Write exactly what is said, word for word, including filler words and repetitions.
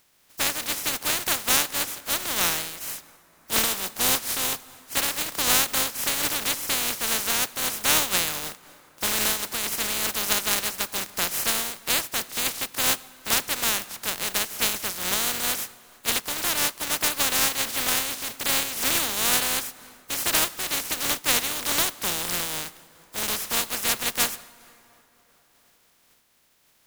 Precisa de cinquenta vagas anuais. O novo curso será vinculado ao Centro de Ciências Exatas da U E L, combinando conhecimentos das áreas da computação, estatística, matemática e das ciências humanas. Ele contará com uma carga horária de mais de três mil horas e será oferecido no período noturno. Um dos focos de aplicação